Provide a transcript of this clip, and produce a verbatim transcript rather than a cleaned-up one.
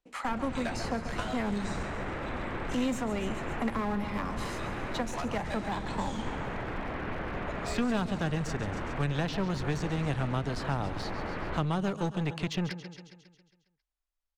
Probably took him easily an hour and a half just to get her back home. Soon after that incident, when Lesha was visiting at her mother's house, her mother opened the kitchen